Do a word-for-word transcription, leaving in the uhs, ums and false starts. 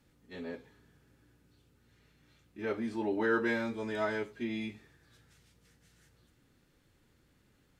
in it. You have these little wear bands on the I F P.